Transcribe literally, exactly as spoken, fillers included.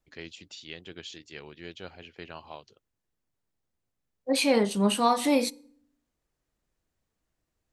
可以去体验这个世界，我觉得这还是非常好的。而且怎么说，最